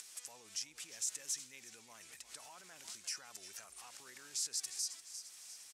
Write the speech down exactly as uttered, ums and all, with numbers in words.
Follow G P S designated alignment to automatically travel without operator assistance.